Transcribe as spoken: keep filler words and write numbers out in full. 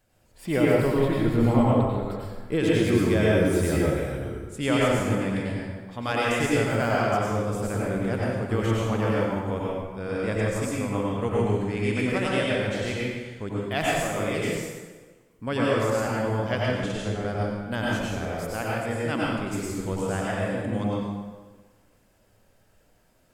Sziasztok, üdvözlöm a hallgatókat! És Zsuzsgál először. Sziasztok mindenkinek! Ha már ilyen szépen felvázolod a szerelőnket, hogy gyorsan magyar hangokat, illetve szinkronon robotok végén, még van egy érdekesség, hogy ezt a részt Magyarországon hetvenes években nem sugározták, ezért nem készült hozzá, mondom.